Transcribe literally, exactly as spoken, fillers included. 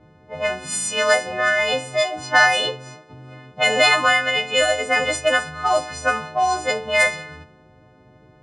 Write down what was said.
And she was nice and tight. And then what I'm going to do is I'm just going to poke some holes in here.